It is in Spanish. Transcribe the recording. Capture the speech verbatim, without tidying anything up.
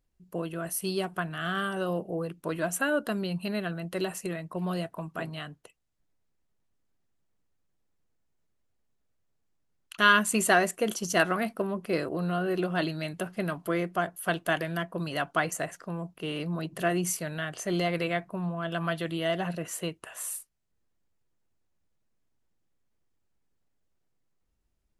pollo así apanado o el pollo asado también generalmente la sirven como de acompañante. Ah, sí, sabes que el chicharrón es como que uno de los alimentos que no puede pa- faltar en la comida paisa, es como que muy tradicional, se le agrega como a la mayoría de las recetas.